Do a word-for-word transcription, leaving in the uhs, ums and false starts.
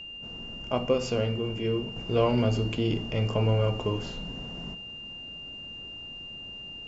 Upper Serangoon View Lorong Marzuki and Commonwealth Close